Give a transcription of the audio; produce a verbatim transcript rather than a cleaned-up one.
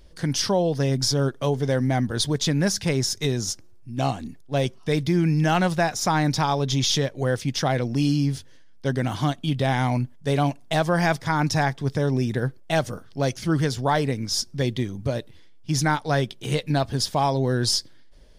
control they exert over their members, which in this case is none. Like, they do none of that Scientology shit where if you try to leave, they're going to hunt you down. They don't ever have contact with their leader, ever. Like, through his writings, they do, but he's not, like, hitting up his followers